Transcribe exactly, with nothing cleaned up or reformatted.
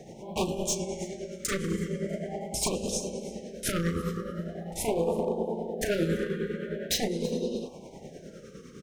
eight, seven, six, five, four, three, two.